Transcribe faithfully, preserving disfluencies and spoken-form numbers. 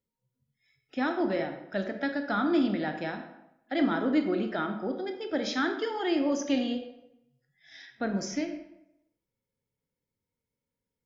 क्या हो गया? कलकत्ता का काम नहीं मिला क्या? अरे मारो भी गोली काम को, तुम इतनी परेशान क्यों हो रही हो उसके लिए? पर मुझसे